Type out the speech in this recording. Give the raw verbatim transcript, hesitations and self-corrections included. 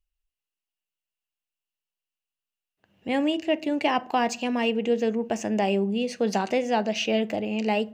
मैं उम्मीद करती हूँ कि आपको आज की हमारी वीडियो ज़रूर पसंद आई होगी। इसको ज़्यादा से ज़्यादा शेयर करें, लाइक